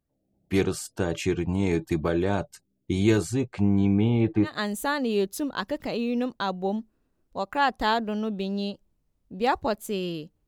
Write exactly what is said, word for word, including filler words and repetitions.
Перста чернеют и болят, и язык немеет и... Ansan yetum akaka yinum abom, wakrata do no benye, biapote.